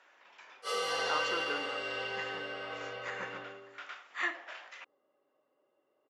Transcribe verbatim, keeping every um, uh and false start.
I also don't know.